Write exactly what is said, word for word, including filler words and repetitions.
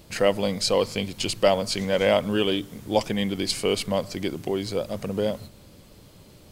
travelling, so I think it's just balancing that out and really locking into this first month to get the boys uh, up and about.